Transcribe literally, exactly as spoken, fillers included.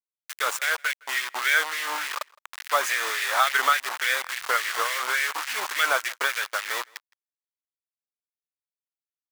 que eu saiba que o governo quase abre mais empregos para os jovens, muito mais nas empresas também.